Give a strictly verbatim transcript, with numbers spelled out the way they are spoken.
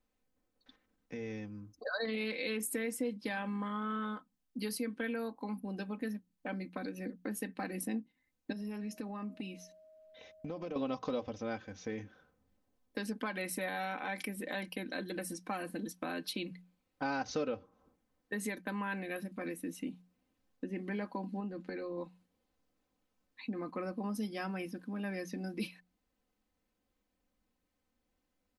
Em, Eh, este se llama, yo siempre lo confundo porque se- a mi parecer pues se parecen. No sé si has visto One Piece. no, pero conozco los personajes, sí. Entonces se parece a- al que, se- al que, al de las espadas, al espadachín. Ah, Zoro. De cierta manera se parece, sí. Yo siempre lo confundo, pero ay, no me acuerdo cómo se llama y eso que me la vi hace unos días.